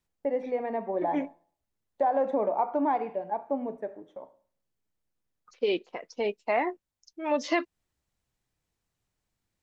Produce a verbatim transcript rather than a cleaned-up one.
फिर इसलिए मैंने बोला है। चलो छोड़ो, अब तुम्हारी टर्न, अब तुम मुझसे पूछो। ठीक है ठीक है। मुझे